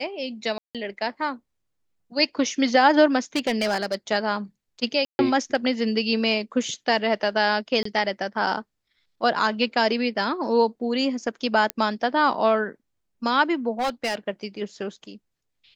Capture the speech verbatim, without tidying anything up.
एक जवान लड़का था। वो एक खुशमिजाज और मस्ती करने वाला बच्चा था। ठीक है, एकदम ठीक। मस्त अपनी जिंदगी में खुशता रहता था, खेलता रहता था और आज्ञाकारी भी था। वो पूरी सबकी बात मानता था और माँ भी बहुत प्यार करती थी उससे, उसकी।